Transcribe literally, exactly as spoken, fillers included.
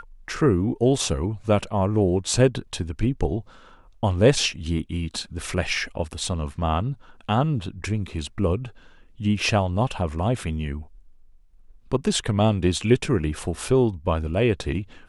True also that our Lord said to the people, Unless ye eat the flesh of the Son of Man, and drink his blood, ye shall not have life in you. But this command is literally fulfilled by the laity